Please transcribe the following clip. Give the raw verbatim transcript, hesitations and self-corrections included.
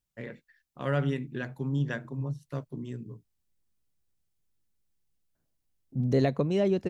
Ahora bien, la comida, ¿cómo has estado comiendo? De la comida yo te